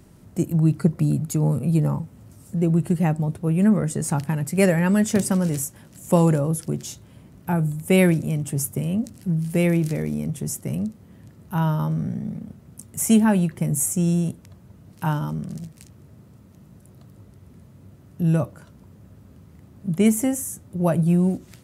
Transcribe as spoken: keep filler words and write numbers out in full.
the, we could be doing, you know, that we could have multiple universes all kind of together. And I'm going to share some of these photos, which are very interesting, very, very interesting. Um, see how you can see, um, look, this is what you